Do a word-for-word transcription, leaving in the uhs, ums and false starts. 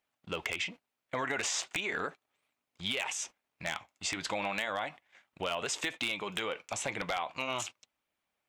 location. And we're going to go to sphere. Yes. Now, you see what's going on there, right? Well, this fifty ain't going to do it. I was thinking about mm,